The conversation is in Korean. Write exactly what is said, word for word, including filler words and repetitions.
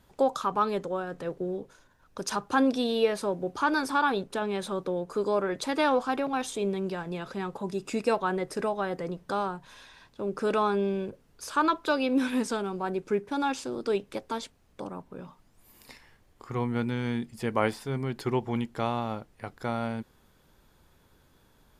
꼭 가방에 넣어야 되고, 그 자판기에서 뭐 파는 사람 입장에서도 그거를 최대한 활용할 수 있는 게 아니라 그냥 거기 규격 안에 들어가야 되니까 좀 그런 산업적인 면에서는 많이 불편할 수도 있겠다 싶더라고요. 그러면은 이제 말씀을 들어보니까 약간